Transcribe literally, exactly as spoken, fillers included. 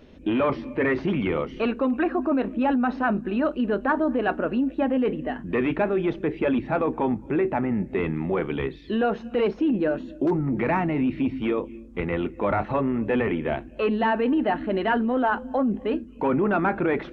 Los Tresillos. El complejo comercial más amplio y dotado de la provincia de Lérida. Dedicado y especializado completamente en muebles. Los Tresillos. Un gran edificio en el corazón de Lérida. En la avenida General Mola once. Con una macro